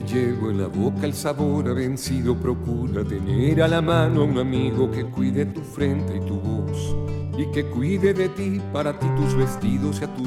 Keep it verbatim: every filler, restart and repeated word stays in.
Llevo en la boca el sabor a vencido, procura tener a la mano a un amigo que cuide tu frente y tu voz, y que cuide de ti, para ti tus vestidos y a tus